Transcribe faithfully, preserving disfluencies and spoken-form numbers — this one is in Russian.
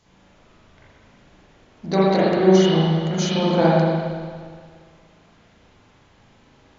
доктор плюшева плюшевоград